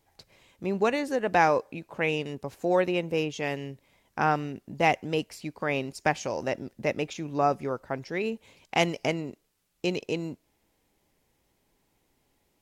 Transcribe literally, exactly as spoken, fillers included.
I mean, what is it about Ukraine before the invasion um, that makes Ukraine special, that that makes you love your country? And and in in